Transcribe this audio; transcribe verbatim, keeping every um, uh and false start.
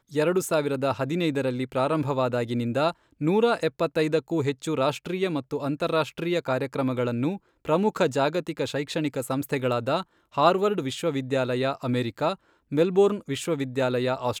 ಎರಡು ಸಾವಿರದ ಹದಿನೈದರಲ್ಲಿ ಪ್ರಾರಂಭವಾದಾಗಿನಿಂದ ನೂರಾ ಎಪ್ಪತ್ತೈದಕ್ಕೂ ಹೆಚ್ಚು ರಾಷ್ಟ್ರೀಯ ಮತ್ತು ಅಂತಾರಾಷ್ಟ್ರೀಯ ಕಾರ್ಯಕ್ರಮಗಳನ್ನು ಪ್ರಮುಖ ಜಾಗತಿಕ ಶೈಕ್ಷಣಿಕ ಸಂಸ್ಥೆಗಳಾದ ಹಾರ್ವರ್ಡ್ ವಿಶ್ವವಿದ್ಯಾಲಯ ಅಮೆರಿಕ, ಮೆಲ್ಬೋರ್ನ್ ವಿಶ್ವವಿದ್ಯಾಲಯ